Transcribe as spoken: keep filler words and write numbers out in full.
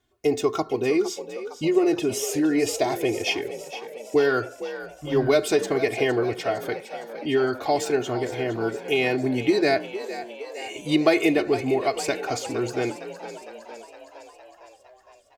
into a couple days, you run into a serious staffing issue where your website's going to get hammered with traffic, your call center's going to get hammered, and when you do that, you might end up with more upset customers than